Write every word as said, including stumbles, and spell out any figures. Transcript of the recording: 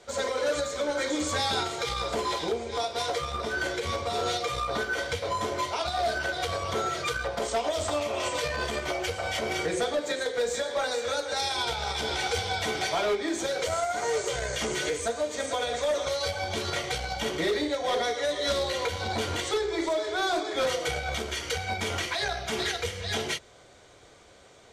Cebollones, como me gusta. Un patán, un patán. A ver, sabroso. Esta noche es especial para el Rata, para Ulises. Esta noche para el Gordo, el niño oaxaqueño. Soy mi guanaco.